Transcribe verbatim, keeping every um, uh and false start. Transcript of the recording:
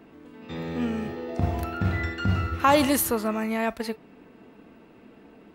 Hmm. Hayırlısı o zaman ya, yapacak.